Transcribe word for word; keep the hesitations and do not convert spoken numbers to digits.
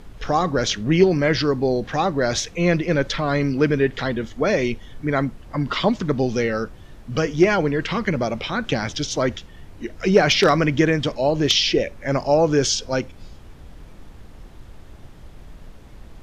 progress, real measurable progress, and in a time limited kind of way. I mean, I'm I'm comfortable there, but yeah, when you're talking about a podcast, it's like, yeah, sure, I'm going to get into all this shit and all this, like,